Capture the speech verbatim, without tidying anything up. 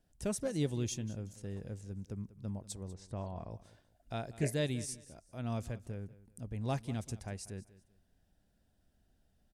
Tell us about the evolution of the of the the, the mozzarella style, because uh, that is, and I've had the I've been lucky enough to taste it.